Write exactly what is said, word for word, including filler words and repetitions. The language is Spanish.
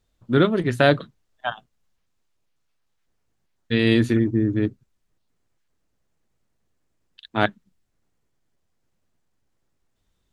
Duro porque estaba... con- Sí, sí, sí, sí. Ah,